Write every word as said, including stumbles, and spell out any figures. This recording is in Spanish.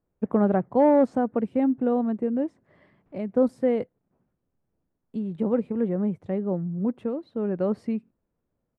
con otra cosa, por ejemplo, ¿me entiendes? Entonces, y yo, por ejemplo, yo me distraigo mucho, sobre todo si